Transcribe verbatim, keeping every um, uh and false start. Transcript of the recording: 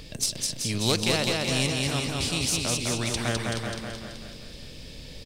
You look at the income piece of your retirement.